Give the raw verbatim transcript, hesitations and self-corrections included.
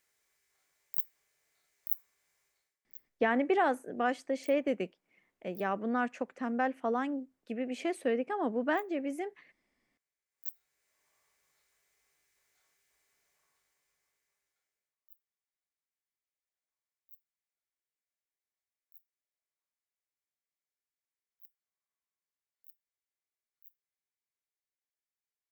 Yani biraz başta şey dedik, e, ya bunlar çok tembel falan gibi bir şey söyledik ama bu bence bizim